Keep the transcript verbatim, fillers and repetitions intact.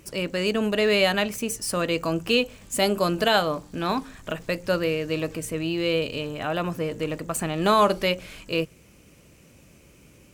eh, pedir un breve análisis sobre con qué se ha encontrado, ¿no? Respecto de, de lo que se vive, eh, hablamos de, de lo que pasa en el norte, eh,